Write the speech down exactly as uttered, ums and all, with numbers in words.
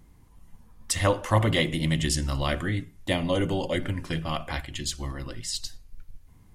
To help propagate the images in the library, downloadable open clipart packages were released.